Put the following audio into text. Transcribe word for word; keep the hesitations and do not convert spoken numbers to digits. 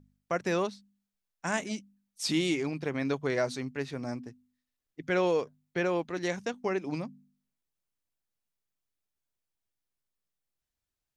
Parte dos. Ah, y sí, es un tremendo juegazo, impresionante. Y pero, pero, pero llegaste a jugar el uno.